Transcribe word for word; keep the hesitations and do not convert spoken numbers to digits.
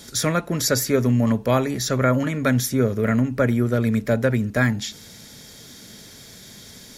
Són la concessió d'un monopoli sobre una invenció durant un període limitat de vint anys.